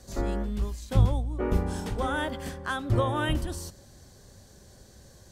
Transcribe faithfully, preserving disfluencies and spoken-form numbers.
single soul. What I'm going to say